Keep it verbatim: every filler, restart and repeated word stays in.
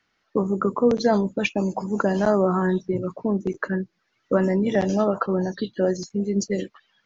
buvuga ko buzamufasha mu kuvugana n'abo bahanzi bakumvikana bananiranwa bakabona kwitabaza izindi nzego